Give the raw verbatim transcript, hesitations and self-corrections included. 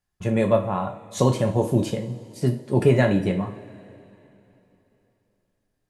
就没有办法收钱或付钱，是我可以这样理解吗？